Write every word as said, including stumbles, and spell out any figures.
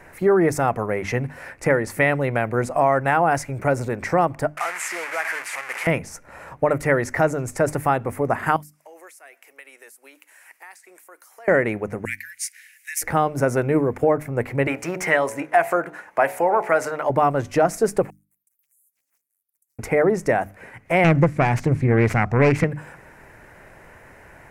Furious operation. Terry's family members are now asking President Trump to unseal records from the case. One of Terry's cousins testified before the House Oversight Committee this week, asking for clarity with the records. This comes as a new report from the committee details the effort by former President Obama's Justice Department Terry's death and the Fast and Furious operation